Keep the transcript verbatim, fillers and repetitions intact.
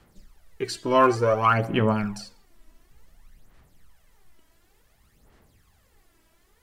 Explore the live event.